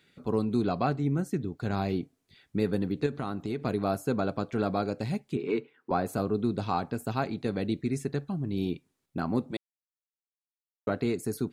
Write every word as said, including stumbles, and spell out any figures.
පොරොන්දු ලබා දීම සිදු කරයි. මේ වන විට ප්‍රාන්තයේ පරිවාස බලපත්‍ර ලබාගත හැක්කේ වයස අවුරුදු දහඅට සහ ඊට වැඩි පිරිසට පමණි. නමුත් රටේ සෙසු